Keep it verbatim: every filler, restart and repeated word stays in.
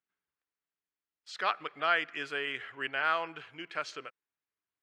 Scot McKnight is a renowned New Testament